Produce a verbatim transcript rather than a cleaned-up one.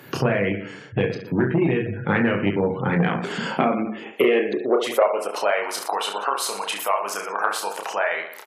play that's repeated. I know, people, I know. Um, and what you thought was a play was, of course, a rehearsal. What you thought was in the rehearsal of the play